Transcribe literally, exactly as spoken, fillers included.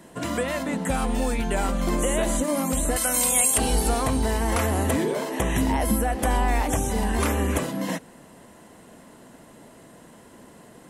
Baby come with them. Sasa mshatamia kizomba Asa darasha